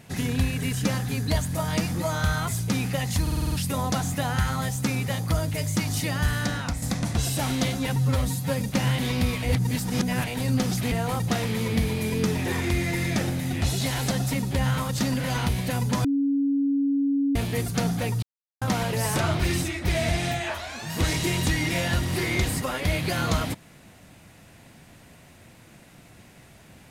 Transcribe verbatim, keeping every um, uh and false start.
Видеть яркий блеск твоих глаз, и хочу, чтобы осталась ты такой, как сейчас. Сомнения просто гони, и без меня не нужно, дело пойми. Я за тебя очень рад, тобой ведь вот такие говорят. Сам ты себе выкиньте ленты из своей головы.